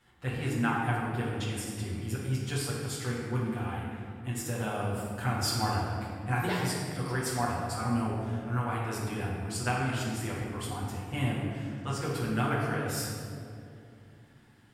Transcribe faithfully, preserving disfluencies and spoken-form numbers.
that he has not ever given a chance to do. He's, he's just like the straight wooden guy instead of kind of the smart aleck. And I think yeah. he's a great smart aleck, so I don't know I don't know why he doesn't do that anymore. So that would be interesting to see how people respond to him. Let's go to another Chris.